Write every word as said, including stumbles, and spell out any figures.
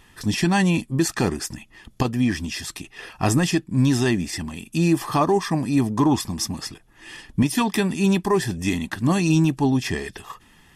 Начинаний бескорыстный, подвижнический, а значит независимый, и в хорошем, и в грустном смысле. Метелкин и не просит денег, но и не получает их.